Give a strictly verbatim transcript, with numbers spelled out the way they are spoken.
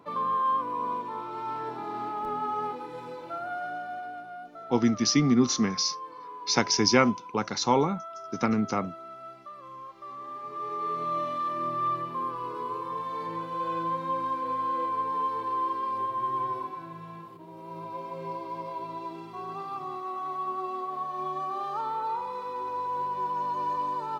O vint-i-cinc minuts més, sacsejant la cassola de tant en tant.